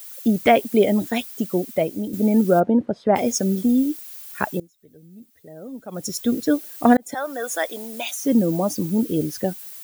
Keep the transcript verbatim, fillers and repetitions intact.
I dag bliver en rigtig god dag. Min veninde Robin fra Sverige, som lige har indspillet en ny plade. Hun kommer til studiet, og hun har taget med sig en masse numre, som hun elsker.